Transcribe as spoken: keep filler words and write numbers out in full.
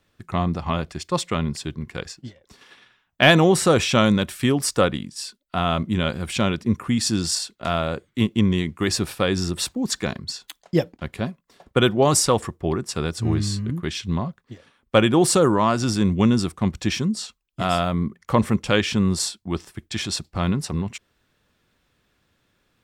the crime, the higher testosterone in certain cases. Yeah. And also shown that field studies, um, you know, have shown it increases uh, in, in the aggressive phases of sports games. Yep. Okay. But it was self-reported, so that's always mm-hmm. a question mark. Yeah. But it also rises in winners of competitions, yes. um, confrontations with fictitious opponents. I'm not sure.